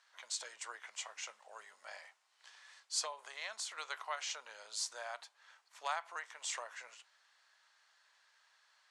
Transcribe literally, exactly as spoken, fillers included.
can stage reconstruction, or you may. So the answer to the question is that flap reconstruction